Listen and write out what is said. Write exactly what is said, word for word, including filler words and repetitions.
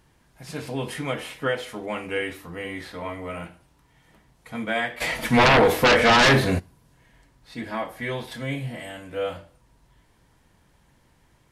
That's just a little too much stress for one day for me, so I'm going to come back tomorrow with fresh eyes and see how it feels to me, and uh,